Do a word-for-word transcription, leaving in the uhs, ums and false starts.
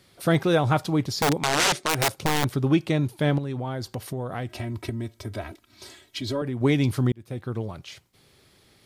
Frankly, I'll have to wait to see what my wife might have planned for the weekend family-wise before I can commit to that. She's already waiting for me to take her to lunch.